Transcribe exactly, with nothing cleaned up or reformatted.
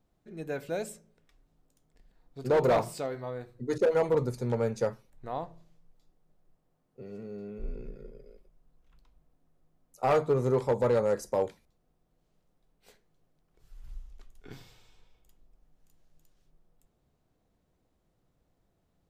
Nie defles. Dobra. Strzały mamy. Wyciągam brudy w tym momencie. No. Hmm. Artur wyruchał Wariana jak spał.